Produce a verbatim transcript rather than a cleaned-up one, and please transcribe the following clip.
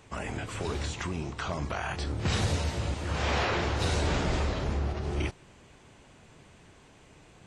For extreme combat.